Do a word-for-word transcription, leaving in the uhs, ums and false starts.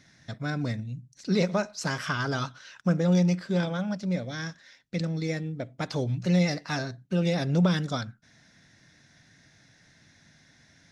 แบบว่าเหมือนเรียกว่าสาขาเหรอเหมือนเป็นโรงเรียนในเครือมั้งมันจะมีแบบว่าเป็นโรงเรียนแบบประถมเป็นโรงเรียนอ่าเป็นโรงเรียนอนุบาลก่อน